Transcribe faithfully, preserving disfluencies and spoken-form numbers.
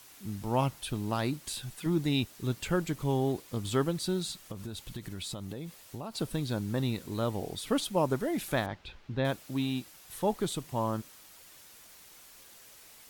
brought to light through the liturgical observances of this particular Sunday. Lots of things on many levels. First of all, the very fact that we focus upon